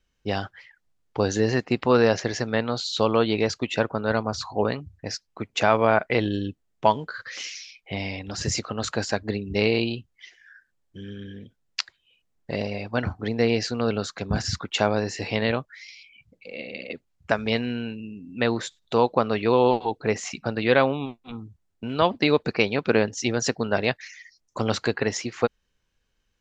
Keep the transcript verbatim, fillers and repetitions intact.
Ya, pues de ese tipo de hacerse menos solo llegué a escuchar cuando era más joven. Escuchaba el punk. Eh, no sé si conozcas a Green Day. Mm, eh, bueno, Green Day es uno de los que más escuchaba de ese género. Eh, También me gustó cuando yo crecí, cuando yo era un, no digo pequeño, pero en- iba en secundaria, con los que crecí